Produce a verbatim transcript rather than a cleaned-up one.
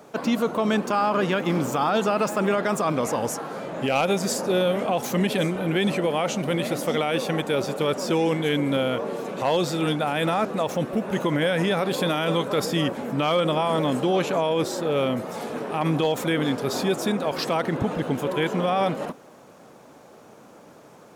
Negative Kommentare, hier im Saal sah das dann wieder ganz anders aus. Ja, das ist äh, auch für mich ein, ein wenig überraschend, wenn ich das vergleiche mit der Situation in äh, Hause und in Einarten, auch vom Publikum her. Hier hatte ich den Eindruck, dass die Neuenrainer durchaus äh, am Dorfleben interessiert sind, auch stark im Publikum vertreten waren.